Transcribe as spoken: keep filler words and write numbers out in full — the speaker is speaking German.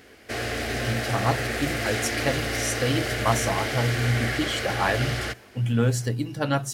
Die Tat ging als Kent State Massaker in die Geschichte ein und löste internationale